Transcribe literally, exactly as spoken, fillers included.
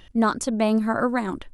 not to bang her around.